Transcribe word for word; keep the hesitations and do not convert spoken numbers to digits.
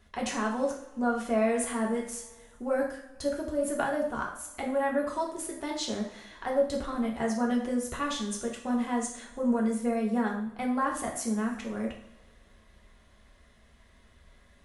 I traveled, love affairs, habits, work took the place of other thoughts, and when I recalled this adventure, I looked upon it as one of those passions which one has when one is very young, and laughs at soon afterward.